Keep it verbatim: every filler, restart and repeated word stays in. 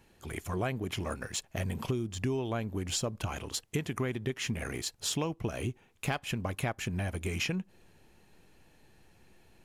for language learners and includes dual language subtitles, integrated dictionaries, slow play, caption by caption navigation,